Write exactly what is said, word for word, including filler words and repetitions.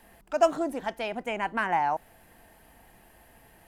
ก็ต้องขึ้นสิคะเจเพราะเจนัดมาแล้ว